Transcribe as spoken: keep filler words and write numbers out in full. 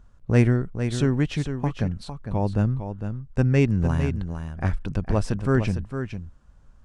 Later, Later Sir Richard, Sir Richard Hawkins, Hawkins called them, called them the Maiden, the Land, Maiden Land, after the Blessed, after the Virgin. Blessed Virgin.